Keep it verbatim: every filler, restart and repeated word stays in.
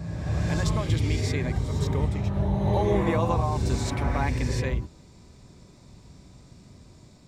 And it's not just me saying it because I'm Scottish. All the other artists come back and say,